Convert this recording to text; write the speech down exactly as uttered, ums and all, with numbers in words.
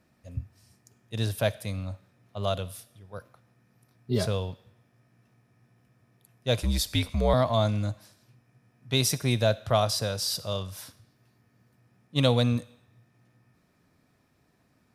and it is affecting a lot of your work. Yeah. So, yeah, can you speak more on basically that process of, you know, when